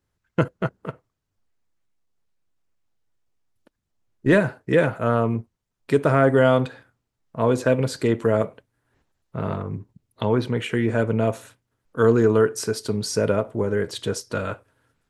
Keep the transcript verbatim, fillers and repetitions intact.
Yeah, yeah. Um, get the high ground. Always have an escape route. Um, always make sure you have enough early alert systems set up, whether it's just uh,